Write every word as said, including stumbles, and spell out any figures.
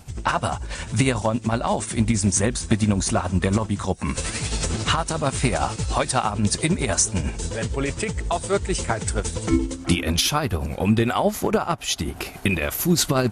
Aber wer räumt mal auf in diesem Selbstbedienungsladen der Lobbygruppen? Hart aber fair, heute Abend im Ersten. Wenn Politik auf Wirklichkeit trifft. Die Entscheidung um den Auf- oder Abstieg in der Fußball